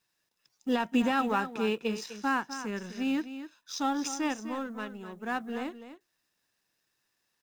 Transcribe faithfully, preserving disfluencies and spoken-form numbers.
La piragua que es fa servir sol ser molt maniobrable